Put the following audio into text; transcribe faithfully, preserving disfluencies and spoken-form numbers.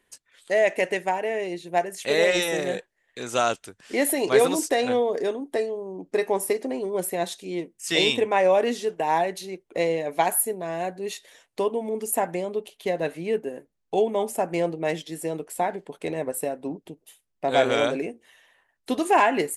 É, quer ter várias, várias experiências, né? É, exato. E assim, Mas eu eu não não. s- é, tenho, eu não tenho preconceito nenhum, assim, acho que entre Sim, maiores de idade, é, vacinados, todo mundo sabendo o que que é da vida, ou não sabendo, mas dizendo que sabe, porque, né, você é adulto, tá valendo aham. ali, tudo vale,